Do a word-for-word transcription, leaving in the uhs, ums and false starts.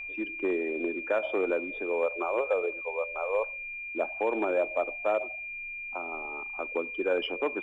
decir que en el caso de la vicegobernadora o del gobernador, la forma de apartar a, a cualquiera de ellos dos, que